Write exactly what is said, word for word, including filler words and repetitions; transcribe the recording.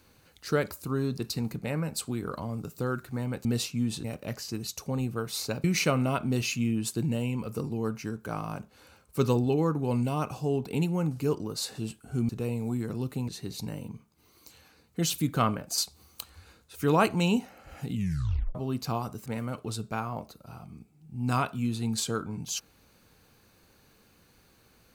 Trek through the Ten Commandments. We are on the third commandment, misusing at Exodus twenty, verse seven. You shall not misuse the name of the Lord your God, for the Lord will not hold anyone guiltless whom today we are looking at his name. Here's a few comments. So if you're like me, you probably taught that the commandment was about um, not using certain